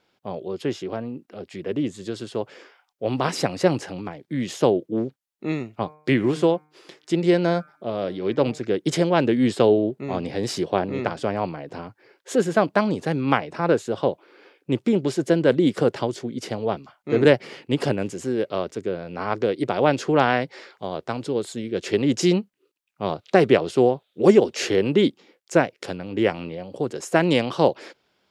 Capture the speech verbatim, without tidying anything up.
哦，我最喜欢呃举的例子就是说，我们把它想象成买预售屋。嗯，哦，比如说今天呢，呃，有一栋这个一千万的预售屋，嗯、哦，你很喜欢，你打算要买它。嗯、事实上，当你在买它的时候，你并不是真的立刻掏出一千万嘛，对不对？嗯、你可能只是呃，这个拿个一百万出来，呃，当做是一个权利金，啊、呃，代表说我有权利在可能两年或者三年后。